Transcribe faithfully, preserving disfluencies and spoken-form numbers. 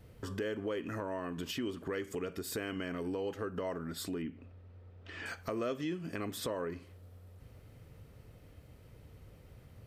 dead weight in her arms, and she was grateful that the Sandman had lulled her daughter to sleep. I love you, and I'm sorry.